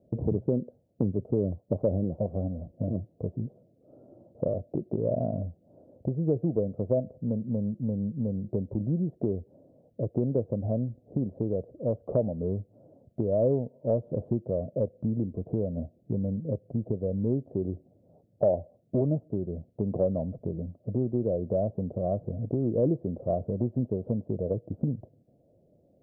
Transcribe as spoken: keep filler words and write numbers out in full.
producent, importør og forhandler. Og forhandler, ja, ja, præcis. Så det, det er, det synes jeg er super interessant, men, men, men, men den politiske agenda, som han helt sikkert også kommer med, det er jo også at sikre, at bilimportørerne, jamen, at de kan være med til at understøtte den grønne omstilling. Og det er jo det, der er i deres interesse, og det er jo i alles interesse, og det synes jeg jo sådan set er rigtig fint.